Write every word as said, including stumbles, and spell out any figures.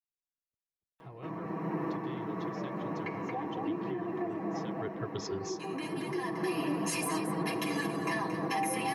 However, today the two sections are considered to be geared toward separate purposes.